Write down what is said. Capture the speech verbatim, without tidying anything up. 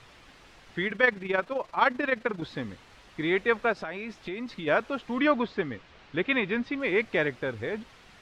feedback दिया तो art director गुस्से में, क्रिएटिव का साइज चेंज किया तो स्टूडियो गुस्से में, लेकिन एजेंसी में एक कैरेक्टर है